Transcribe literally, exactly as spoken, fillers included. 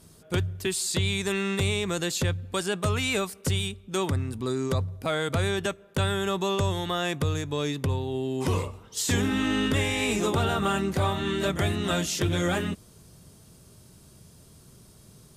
Put to sea, the name of the ship was a Billy of Tea. The winds blew up her bow, dipped down, oh below my bully boys blow. Soon may the Wellerman come to bring us sugar and